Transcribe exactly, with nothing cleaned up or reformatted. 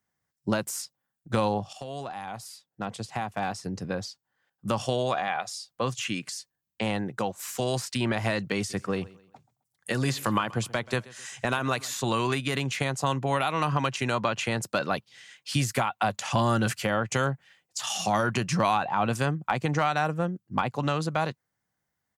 Let's go whole ass, not just half ass into this, the whole ass, both cheeks, and go full steam ahead, basically, at least from my perspective. And I'm like slowly getting Chance on board. I don't know how much you know about Chance, but like he's got a ton of character. It's hard to draw it out of him. I can draw it out of him. Michael knows about it.